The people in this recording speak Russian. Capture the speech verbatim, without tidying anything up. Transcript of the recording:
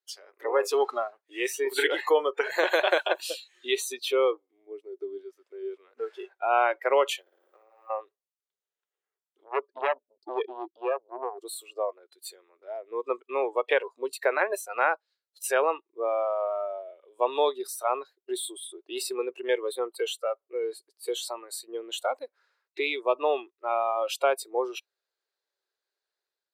Открывайте окна если в других комнатах. Если что, можно это вырезать, наверное. Окей. А, короче, вот я, я, я думал, рассуждал на эту тему, да. Ну, вот, ну, во-первых, мультиканальность, она в целом э, во многих странах присутствует. Если мы, например, возьмем те, штат, э, те же самые Соединенные Штаты, ты в одном э, штате можешь